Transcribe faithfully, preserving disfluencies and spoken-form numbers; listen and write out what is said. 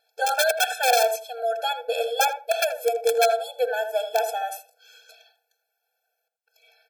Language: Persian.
دامن خر است که مردن به علت به از زندگانی به مذلت است.